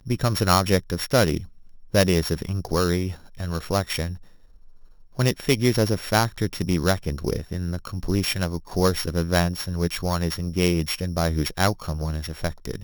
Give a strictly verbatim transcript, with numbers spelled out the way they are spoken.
becomes an object of study, that is, of inquiry and reflection, when it figures as a factor to be reckoned with in the completion of a course of events in which one is engaged and by whose outcome one is affected.